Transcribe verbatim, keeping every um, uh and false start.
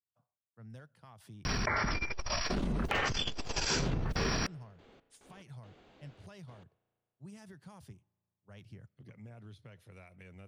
from their coffee. Run hard, fight hard, and play hard. We have your coffee right here. I've got mad respect for that, man. That's